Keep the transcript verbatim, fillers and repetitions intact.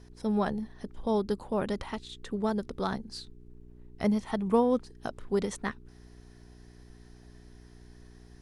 Someone had pulled the cord attached to one of the blinds, and it had rolled up with a snap.